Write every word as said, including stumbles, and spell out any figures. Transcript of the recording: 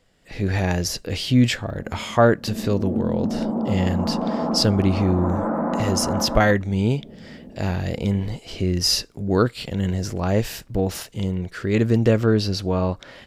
who has a huge heart, a heart to fill the world, and somebody who has inspired me uh, in his work and in his life, both in creative endeavors as well